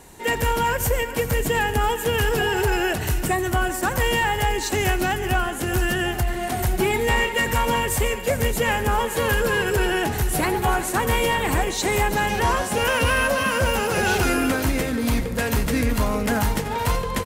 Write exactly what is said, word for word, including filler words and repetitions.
Ne kadar sevgimize nazı, sen varsan eğer her şeye ben razı. Dillerde kalar sevgimize nazı, sen varsan eğer her şeye ben razı.